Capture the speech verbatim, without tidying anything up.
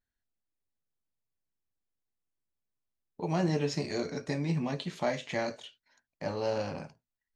Pô, maneiro, assim, eu, eu tenho minha irmã que faz teatro. Ela